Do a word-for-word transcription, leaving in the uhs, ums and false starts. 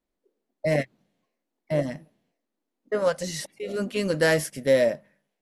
ええ、ええ。でも私、スティーブン・キング大好きで、